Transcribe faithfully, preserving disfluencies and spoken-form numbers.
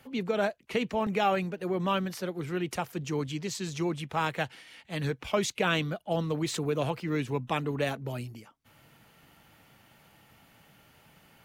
You've got to keep on going, but there were moments that it was really tough for Georgie. This is Georgie Parker and her post-game on the whistle where the Hockeyroos were bundled out by India.